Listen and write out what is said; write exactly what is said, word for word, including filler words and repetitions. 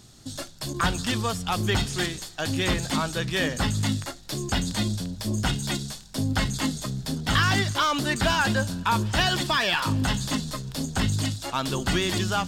and give us a victory again and again. I am the God of hellfire, and the wages of